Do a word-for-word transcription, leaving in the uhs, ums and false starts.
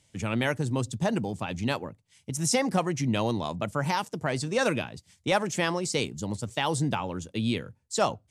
which on America's most dependable five G network. It's the same coverage you know and love, but for half the price of the other guys. The average family saves almost one thousand dollars a year. So